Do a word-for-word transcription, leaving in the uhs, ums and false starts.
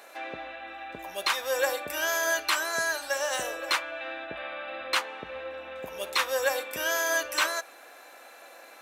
I'ma give her that good, good love. I'ma give her that good, good.